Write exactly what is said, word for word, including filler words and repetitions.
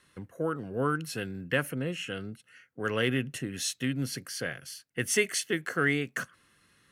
important words and definitions related to student success. It seeks to create